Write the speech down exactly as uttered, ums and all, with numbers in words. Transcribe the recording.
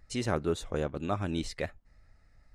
Sisaldus hoiavad naha niiske.